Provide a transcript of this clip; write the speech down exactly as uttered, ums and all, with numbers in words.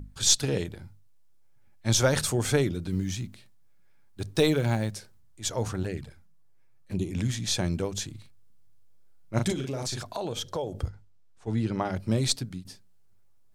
gestreden. En zwijgt voor velen de muziek. De tederheid is overleden. En de illusies zijn doodziek. Natuurlijk laat zich alles kopen voor wie er maar het meeste biedt.